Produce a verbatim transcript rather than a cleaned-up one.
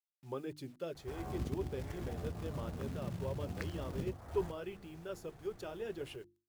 મને ચિંતા છે કે જો તેમની મહેનતને માન્યતા આપવામાં નહીં આવે, તો મારી ટીમના સભ્યો ચાલ્યા જશે.